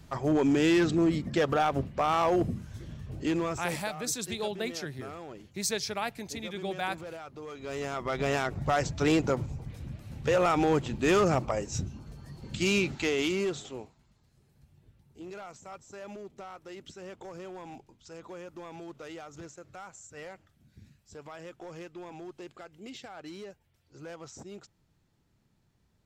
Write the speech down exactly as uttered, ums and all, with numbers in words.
a rua mesmo e quebrava o pau. I have, this is the old nature here. He said, should I continue to go back? Vai ganhar quase trinta. Pelo amor de Deus, rapaz. Que que é isso? Engraçado, você é multado aí pra você recorrer uma, pra você recorrer de uma multa aí. Às vezes você tá certo. Você vai recorrer de uma multa aí por causa de mixaria. Eles levam cinco.